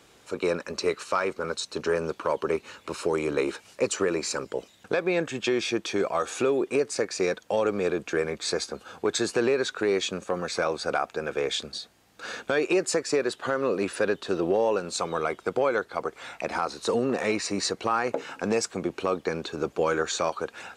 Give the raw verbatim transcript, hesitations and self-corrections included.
again and take five minutes to drain the property before you leave. It's really simple. Let me introduce you to our Flow eight six eight automated drainage system, which is the latest creation from ourselves at Apt Innovations. Now, eight six eight is permanently fitted to the wall in somewhere like the boiler cupboard. It has its own A C supply, and this can be plugged into the boiler socket